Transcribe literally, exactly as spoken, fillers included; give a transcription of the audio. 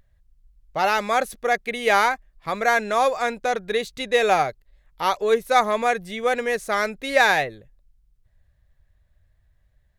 परामर्श प्रक्रिया हमरा नव अंतर्दृष्टि देलक आ ओहिसँ हमर जीवनमे शान्ति आयल।